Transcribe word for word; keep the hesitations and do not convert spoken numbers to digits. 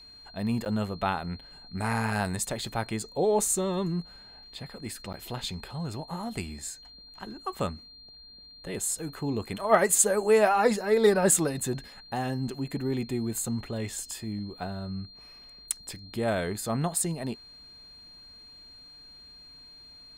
I need another baton. Man, this texture pack is awesome. Check out these like flashing colours. What are these? I love them. They are so cool looking. Alright, so we're alien isolated, and we could really do with some place to um, to go. So I'm not seeing any...